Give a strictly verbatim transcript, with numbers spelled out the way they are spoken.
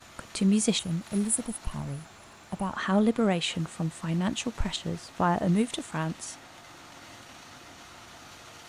to musician Elizabeth Parry about how liberation from financial pressures via a move to France